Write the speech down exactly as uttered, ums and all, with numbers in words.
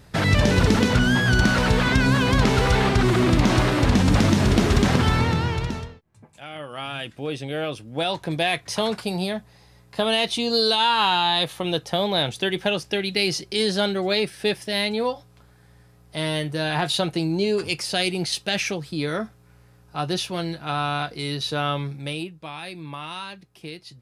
All right, boys and girls, welcome back. Tone King here, coming at you live from the Tone Lounge. thirty Pedals, thirty Days is underway, fifth annual. And I uh, have something new, exciting, special here. Uh, this one uh, is um, made by Mod Kits.